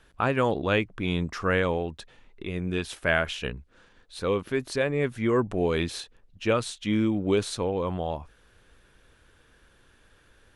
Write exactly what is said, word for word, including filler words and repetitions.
I don't like being trailed in this fashion. So if it's any of your boys, just you whistle them off.